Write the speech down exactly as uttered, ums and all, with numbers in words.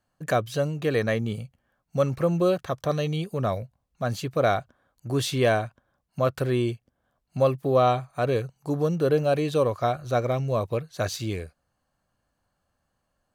गाबजों गेलेनायनि मोनफ्रोमबो थाबथानायनि उनाव मानसिफोरा गुझिया, मठरी, मालपुआ आरो गुबुन दोरोङारि जर'खा जाग्रा मुवाफोर जासियो।